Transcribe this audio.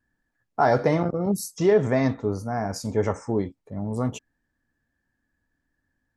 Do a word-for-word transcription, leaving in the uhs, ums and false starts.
Ah, eu tenho uns de eventos, né? Assim que eu já fui. Tem uns antigos.